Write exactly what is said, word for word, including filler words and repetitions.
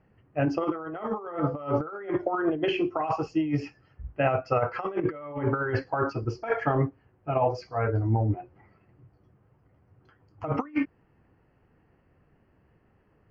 And so there are a number of uh, very important emission processes that uh, come and go in various parts of the spectrum that I'll describe in a moment. A brief